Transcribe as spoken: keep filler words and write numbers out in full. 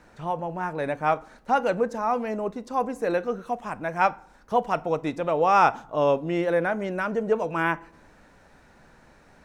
ชอบมากๆเลยนะครับถ้าเกิดเมื่อเช้าเมนูที่ชอบพิเศษเลยก็คือข้าวผัดนะครับข้าวผัดปกติจะแบบว่าเอ่อมีอะไรนะมีน้ำเยิ้มๆออกมา